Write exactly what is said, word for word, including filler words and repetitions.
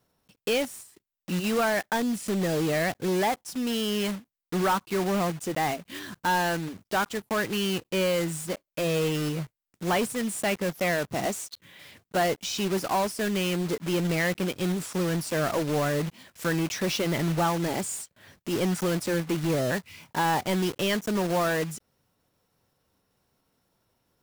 if you are unfamiliar, let me rock your world today. Um, Doctor Courtney is a licensed psychotherapist, but she was also named the American Influencer Award for Nutrition and Wellness, the Influencer of the Year, uh, and the Anthem Awards